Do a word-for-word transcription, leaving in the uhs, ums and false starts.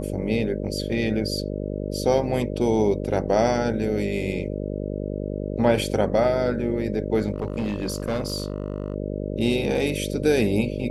com a família, com os filhos. Só muito trabalho e mais trabalho e depois um pouquinho de descanso. E é isso daí.